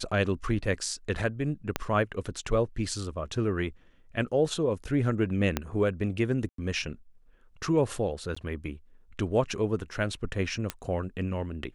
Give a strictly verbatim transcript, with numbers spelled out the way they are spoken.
idle pretext, it had been deprived of its twelve pieces of artillery and also of three hundred men who had been given the mission, true or false as may be, to watch over the transportation of corn in Normandy.